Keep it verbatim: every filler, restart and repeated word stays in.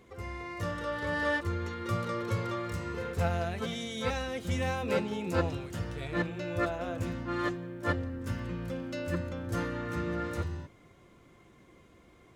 タイやヒラメにも危険はある。